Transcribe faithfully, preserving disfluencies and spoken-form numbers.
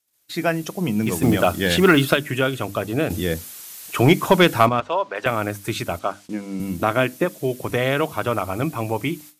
시간이 조금 있는 있습니다. 거군요. 예. 십일월 이십사일 규제하기 전까지는 예. 종이컵에 담아서 매장 안에서 드시다가 음. 나갈 때 그 그대로 가져나가는 방법이